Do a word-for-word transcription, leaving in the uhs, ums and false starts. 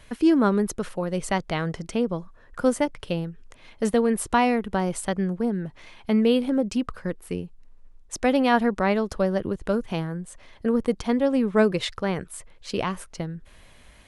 A few moments before they sat down to table, Cosette came, as though inspired by a sudden whim, and made him a deep curtsy. Spreading out her bridal toilet with both hands, and with a tenderly roguish glance, she asked him,